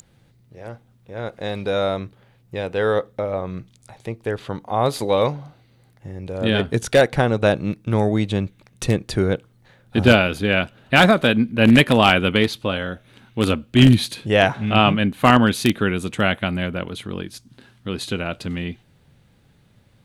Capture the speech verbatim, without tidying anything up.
Yeah, yeah, and um, yeah, they're um, I think they're from Oslo, and uh, yeah. it's got kind of that Norwegian tint to it. It uh, does, yeah. And I thought that that Nikolai, the bass player, was a beast. Yeah. Mm-hmm. Um, and Farmer's Secret is a track on there that was really really stood out to me.